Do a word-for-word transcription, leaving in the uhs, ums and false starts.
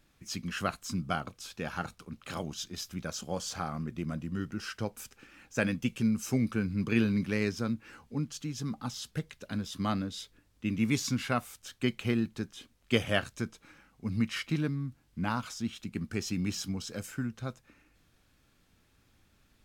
witzigen schwarzen Bart, der hart und kraus ist wie das Rosshaar, mit dem man die Möbel stopft, seinen dicken, funkelnden Brillengläsern und diesem Aspekt eines Mannes, den die Wissenschaft gekältet, gehärtet und mit stillem, nachsichtigem Pessimismus erfüllt hat,